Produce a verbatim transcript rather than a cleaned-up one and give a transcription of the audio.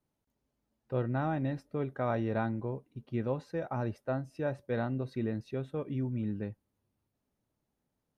Tornaba en esto el caballerango, y quedóse a distancia esperando silencioso y humilde.